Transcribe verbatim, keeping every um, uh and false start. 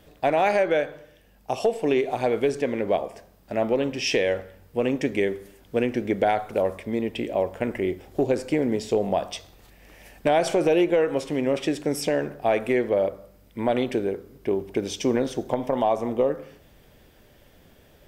And I have a, a, hopefully I have a wisdom and a wealth, and I'm willing to share, willing to give, willing to give back to our community, our country, who has given me so much. Now, as far as Aligarh Muslim University is concerned, I give uh, money to the, to, to the students who come from Azamgarh.